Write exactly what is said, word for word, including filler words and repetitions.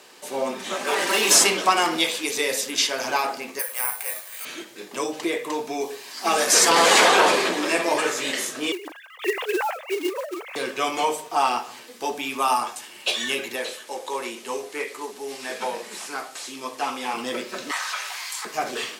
Prý syn pana Měchýře slyšel hrát někde v nějakém doupě klubu, ale sám nemohl říct nic. Domov a pobývá někde v okolí doupě klubu, nebo snad přímo tam, já nevím. Tady.